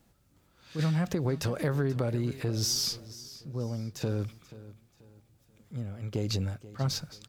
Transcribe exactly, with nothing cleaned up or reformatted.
We don't have to wait till everybody is willing to, you know, engage in that process.